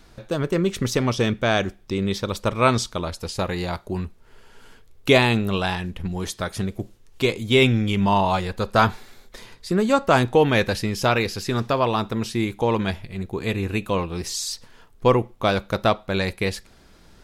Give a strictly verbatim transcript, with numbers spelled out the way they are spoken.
En tiedä, miksi me semmoiseen päädyttiin, niin sellaista ranskalaista sarjaa kuin Gangland, muistaakseni, kuin ke- jengimaa, ja tota, siinä on jotain komeita siinä sarjassa, siinä on tavallaan tämmöisiä kolme niin kuin eri rikollisporukkaa, jotka tappelee kesken.